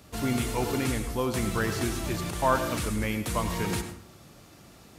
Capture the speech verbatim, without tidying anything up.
between the opening and closing braces is part of the main function.